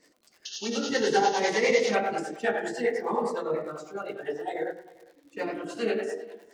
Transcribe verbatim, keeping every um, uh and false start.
We looked at Isaiah chapter, chapter six, I almost felt like in Australia, but Isaiah chapter six.